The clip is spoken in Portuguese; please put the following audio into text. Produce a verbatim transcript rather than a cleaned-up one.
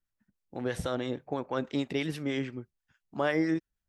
conversando em- com- com- entre eles mesmos. Mas